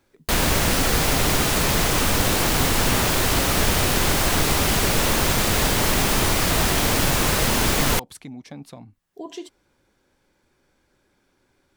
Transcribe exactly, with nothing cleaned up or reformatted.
Kopským učencom. Určite.